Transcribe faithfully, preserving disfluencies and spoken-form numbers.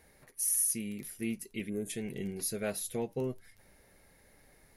Black Sea Fleet Aviation in Sevastopol.